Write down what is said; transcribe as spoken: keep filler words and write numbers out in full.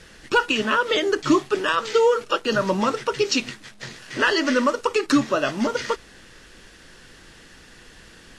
Fucking, I'm in the coop and I'm doing fucking, I'm a motherfucking chicken. And I live in the motherfucking coop of that motherfucking...